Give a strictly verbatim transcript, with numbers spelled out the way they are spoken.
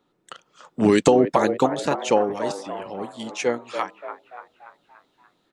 回到辦公室座位時可以張鞋